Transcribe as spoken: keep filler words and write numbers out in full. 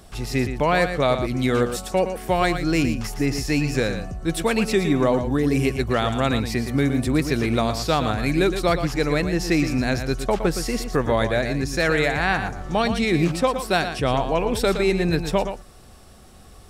This is by a club in Europe's top five leagues this season. The twenty-two-year-old really hit the ground running since moving to Italy last summer, and he looks like he's going to end the season as the top assist provider in the Serie A. Mind you, he tops that chart while also being in the top